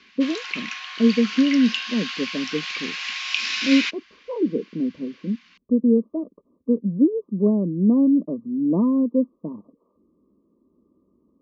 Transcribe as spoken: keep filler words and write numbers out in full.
The writer, overhearing shreds of their discourse, made a private notation to the effect that these were men of large affairs.